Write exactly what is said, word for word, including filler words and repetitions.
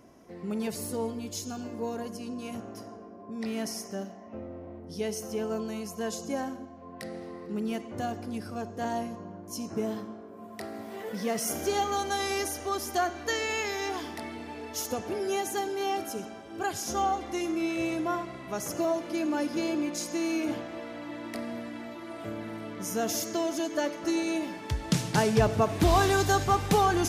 Мне в солнечном городе нет места, я сделана из дождя, мне так не хватает тебя. Я сделана из пустоты, чтоб не заметить, прошел ты мимо в осколки моей мечты. За что же так ты? А я по полю, да по полю